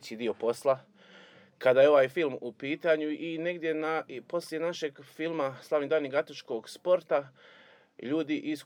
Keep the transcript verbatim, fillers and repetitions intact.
dio posla kada je ovaj film u pitanju i negdje na, i poslije našeg filma Slavni dani gatuškog sporta ljudi iz